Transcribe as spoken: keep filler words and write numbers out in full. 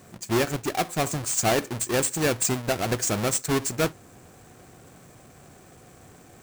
wäre die Abfassungszeit ins erste Jahrzehnt nach Alexanders Tod zu datieren.